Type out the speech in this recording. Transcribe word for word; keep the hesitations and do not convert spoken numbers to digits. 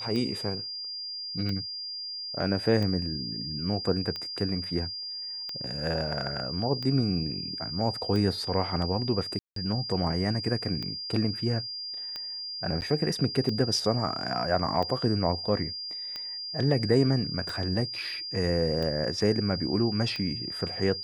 حقيقي فعلا. مم. انا فاهم ال- النقطة اللي انت بتتكلم فيها. آه، النقط دي من يعني نقط قوية الصراحة. انا برضو بفتكر نقطة معينة كده كان اتكلم فيها. انا مش فاكر اسم الكاتب ده، بس انا يعني اعتقد انه عبقري. قال لك دايما ما تخلكش آه زي لما بيقولوا ماشي في الحيط